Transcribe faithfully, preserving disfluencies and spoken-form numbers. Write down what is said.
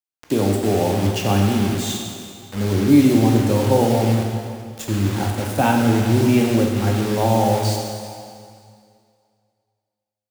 still for the Chinese. And we really want to go home to have a family reunion with my in-laws.